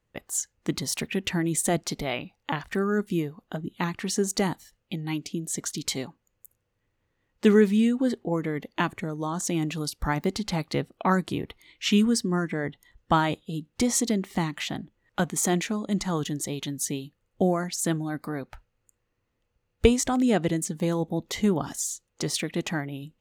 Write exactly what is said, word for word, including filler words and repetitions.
the district attorney said today after a review of the actress's death in nineteen sixty-two. The review was ordered after a Los Angeles private detective argued she was murdered by a dissident faction of the Central Intelligence Agency or similar group. Based on the evidence available to us, District Attorney